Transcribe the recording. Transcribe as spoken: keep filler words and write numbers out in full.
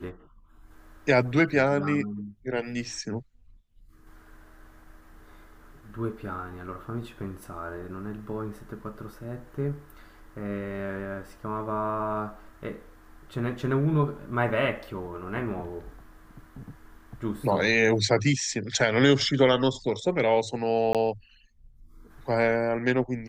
E ha due Ma piani, mm, grandissimo. due piani, allora fammici pensare, non è il Boeing sette quattro sette, eh, si chiamava... eh, ce n'è ce n'è uno, ma è vecchio, non è nuovo, No, giusto? è usatissimo, cioè non è uscito l'anno scorso, però sono eh, almeno quindici